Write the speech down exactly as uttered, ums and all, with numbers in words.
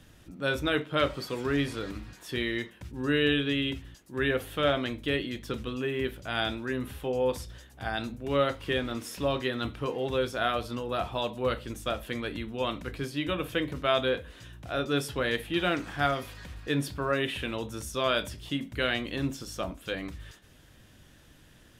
There's no purpose or reason to really reaffirm and get you to believe and reinforce and work in and slog in and put all those hours and all that hard work into that thing that you want, because you got to think about it uh, this way. If you don't have inspiration or desire to keep going into something,